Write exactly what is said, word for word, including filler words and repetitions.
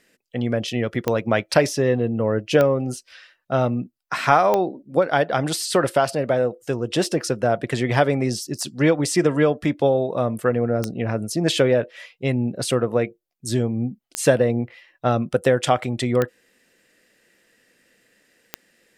And you mentioned, you know, people like Mike Tyson and Norah Jones. Um, how, what, I, I'm just sort of fascinated by the, the logistics of that, because you're having these, it's real, we see the real people, um, for anyone who hasn't, you know, hasn't seen the show yet, in a sort of like Zoom setting, um, but they're talking to your